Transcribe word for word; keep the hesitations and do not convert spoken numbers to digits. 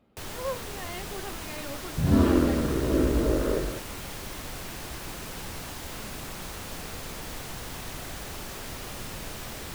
ไงกูทำไงรู้คุณ